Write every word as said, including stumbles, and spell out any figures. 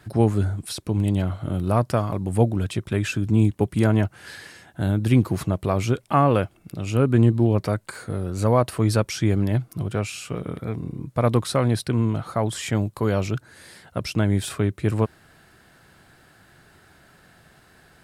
głowy wspomnienia lata albo w ogóle cieplejszych dni i popijania drinków na plaży, ale żeby nie było tak za łatwo i za przyjemnie, chociaż paradoksalnie z tym house się kojarzy, a przynajmniej w swojej pierwotnej